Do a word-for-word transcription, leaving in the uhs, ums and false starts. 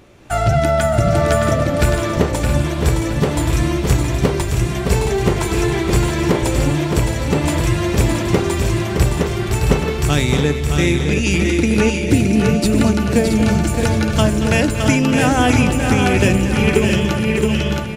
അയലത്തെ വീട്ടിലെ പിഞ്ചുമക്കൾ അന്നത്തിനായി പിടഞ്ഞിടും